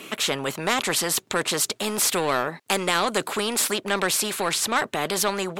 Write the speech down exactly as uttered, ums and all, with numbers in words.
action with mattresses purchased in-store. And now the Queen Sleep Number C four smart bed is only